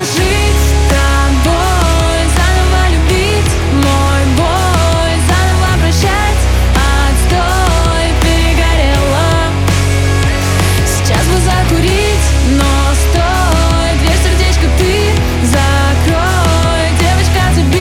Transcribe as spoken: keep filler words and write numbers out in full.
Жить с тобой, заново любить, мой бой, заново прощать, отстой, перегорела. Сейчас бы закурить, но стой, дверь сердечко ты закрой, девочка, забей.